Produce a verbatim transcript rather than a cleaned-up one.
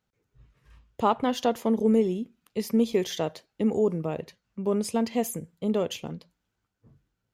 Partnerstadt von Rumilly ist Michelstadt im Odenwald, Bundesland Hessen in Deutschland.